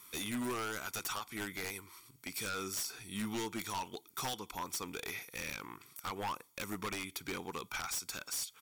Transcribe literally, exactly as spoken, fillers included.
that you are at the top of your game, because you will be called called upon someday, and I want everybody to be able to pass the test.